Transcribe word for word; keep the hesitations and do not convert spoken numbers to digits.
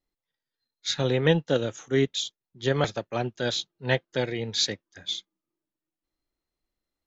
S'alimenta de fruits, gemmes de plantes, nèctar i insectes.